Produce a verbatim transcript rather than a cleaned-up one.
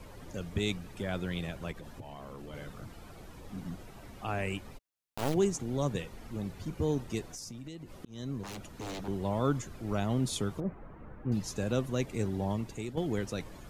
a big gathering at like a bar or whatever, mm-hmm. I always love it when people get seated in like a large round circle instead of like a long table where it's like